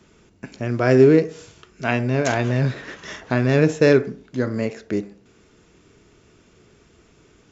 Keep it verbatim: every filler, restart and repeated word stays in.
And by the way, I never I never I never sell your max payne